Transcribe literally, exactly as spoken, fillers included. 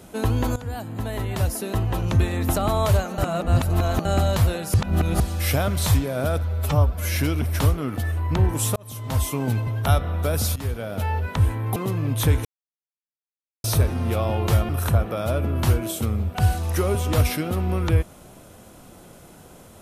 Şəmsiyyət tapşır könül, nur saçmasın əbbəs yerə. Qın çək səyyarəm xəbər versin, göz yaşım